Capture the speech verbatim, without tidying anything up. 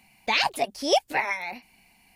That's a keeper!